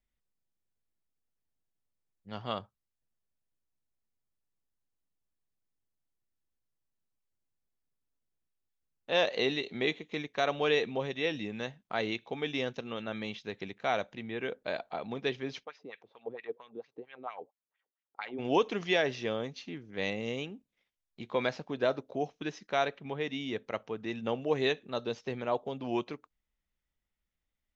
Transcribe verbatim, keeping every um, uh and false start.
Aham. É, ele meio que aquele cara more- morreria ali, né? Aí, como ele entra no- na mente daquele cara, primeiro, é, a- muitas vezes, tipo assim, a pessoa morreria com uma doença terminal. Aí um outro viajante vem e começa a cuidar do corpo desse cara que morreria, pra poder ele não morrer na doença terminal quando o outro.